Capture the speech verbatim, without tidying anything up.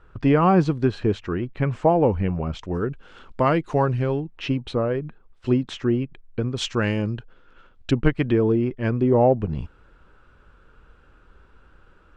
The eyes of this history can follow him westward, by Cornhill, Cheapside, Fleet Street, and the Strand, to Piccadilly and the Albany.